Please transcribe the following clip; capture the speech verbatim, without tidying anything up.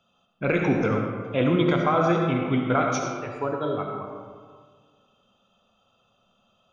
Recupero è l'unica fase in cui il braccio è fuori dall'acqua.